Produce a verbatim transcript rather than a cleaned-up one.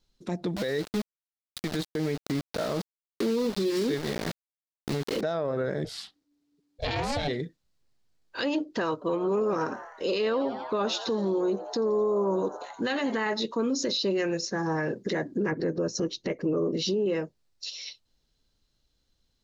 Pato Beck, eu experimentei e tal. Uhum. Seria muito da hora, acho. É. Então, vamos lá. Eu gosto muito. Na verdade, quando você chega nessa na graduação de tecnologia,